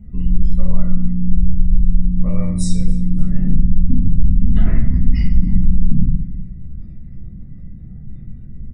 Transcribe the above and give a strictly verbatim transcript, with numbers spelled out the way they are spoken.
do trabalho. Palavra certa. Amém.